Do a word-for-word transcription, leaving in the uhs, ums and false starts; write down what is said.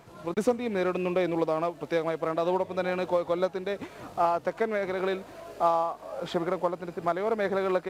പ്രതിസന്ധിയും നേരിടുന്നുണ്ട് എന്നുള്ളതാണ് പ്രത്യേകമായി പറയേണ്ടത്. അതോടൊപ്പം തന്നെയാണ് കൊല്ലത്തിൻ്റെ തെക്കൻ മേഖലകളിൽ ക്ഷമിക്കണം കൊല്ലത്തിൻ്റെ മലയോര മേഖലകളിലൊക്കെ